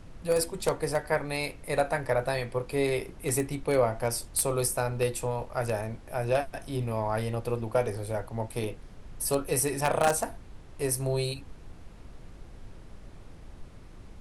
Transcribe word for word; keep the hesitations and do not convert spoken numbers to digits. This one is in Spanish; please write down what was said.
Yo he escuchado que esa carne era tan cara también porque ese tipo de vacas solo están de hecho allá, en, allá y no hay en otros lugares. O sea, como que sol- ese- esa raza es muy...